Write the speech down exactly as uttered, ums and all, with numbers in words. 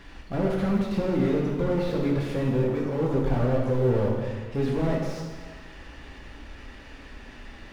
I have come to tell you that the boy shall be defended with all the power of the law. His rights